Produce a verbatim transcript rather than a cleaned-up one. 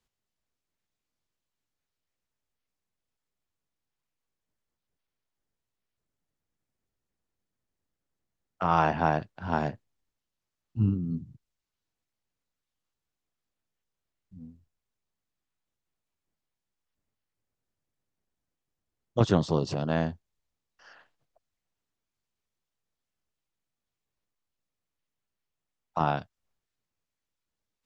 はいはい、はい。うん。うん、もちろんそうですよね。はい。